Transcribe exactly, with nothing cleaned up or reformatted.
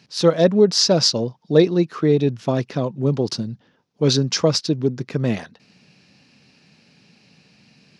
Sir Edward Cecil, lately created Viscount Wimbledon, was entrusted with the command.